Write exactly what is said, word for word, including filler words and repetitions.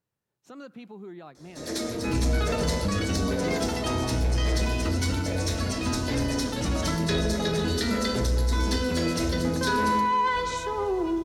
Some of the people who are like, man,